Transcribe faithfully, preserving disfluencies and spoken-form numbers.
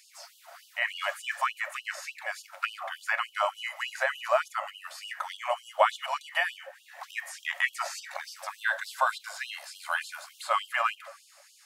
And you know, it's, it's like it's like a sickness lingers. I don't know. You we examined you last time when you were sick. You know, you watched me looking at you. It's it's a sickness. It's a America's first disease. It's racism. So you feel like